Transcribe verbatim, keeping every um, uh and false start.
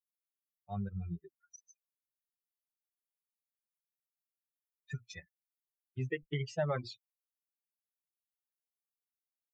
Bandırma mıydı burası? Türkçe. Bizdeki bilgisayar mühendisliği